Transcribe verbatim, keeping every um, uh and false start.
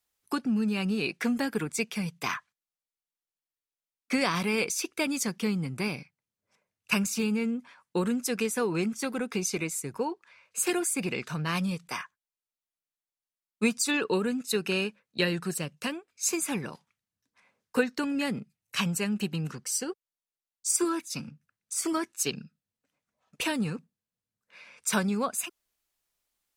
꽃 문양이 금박으로 찍혀 있다. 그 아래 식단이 적혀 있는데 당시에는 오른쪽에서 왼쪽으로 글씨를 쓰고 세로 쓰기를 더 많이 했다. 윗줄 오른쪽에 열구자탕 신설로, 골동면 간장 비빔국수, 수어증, 숭어찜, 편육, 전유어 생